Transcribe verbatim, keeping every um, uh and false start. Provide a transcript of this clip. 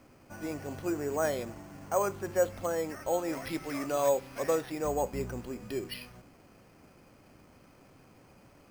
being completely lame, I would suggest playing only with people you know, or those you know won't be a complete douche.